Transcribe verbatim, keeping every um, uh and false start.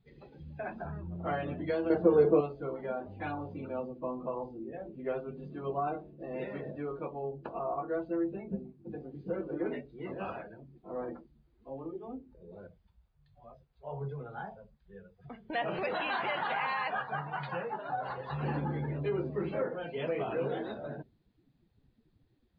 All right, and if you guys are totally opposed to it, we got countless emails and phone calls. And yeah, if you guys would just do it live and yeah. we could do a couple uh, autographs and everything, then I think we'd be started. Good? Yeah. Yeah. All right. Oh, what are we doing? Live. Oh, we're doing it live? Yeah. That's what you just asked. It was for sure. Yeah, Wait, really?